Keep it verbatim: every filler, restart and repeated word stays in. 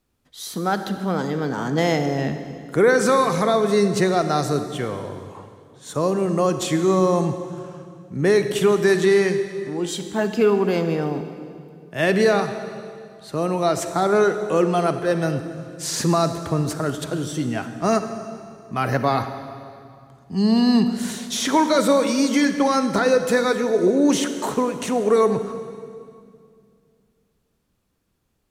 스마트폰 아니면 안 해. 그래서 할아버지는 제가 나섰죠. 선우 너 지금 몇 킬로 되지? 오십팔 킬로그램이요. 애비야, 선우가 살을 얼마나 빼면 스마트폰 산을 찾을 수 있냐? 어? 말해봐. 음, 시골 가서 이 주일 동안 다이어트 해가지고 오십 킬로그램